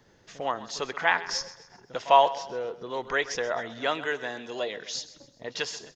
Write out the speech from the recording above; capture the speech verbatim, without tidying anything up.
formed. So the cracks, the faults, the, the little breaks there are younger than the layers. It just